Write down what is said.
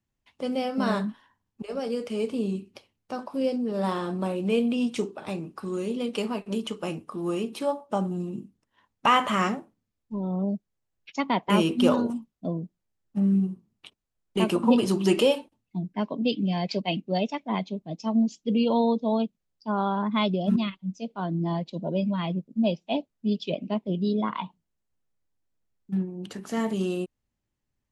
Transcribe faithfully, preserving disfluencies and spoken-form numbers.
Thế nếu mà Ừ. nếu mà như thế thì tao khuyên là mày nên đi chụp ảnh cưới, lên kế hoạch đi chụp ảnh cưới trước tầm ba tháng, Ừ. Chắc là tao để cũng kiểu ờ, ừ, ừm, để tao kiểu cũng không bị dục định dịch ấy. ừ, tao cũng định ờ, chụp ảnh cưới chắc là chụp ở trong studio thôi cho hai đứa Ừ. nhà, chứ còn ờ, chụp ở bên ngoài thì cũng mệt phết, di chuyển các thứ đi lại. Ừm, thực ra thì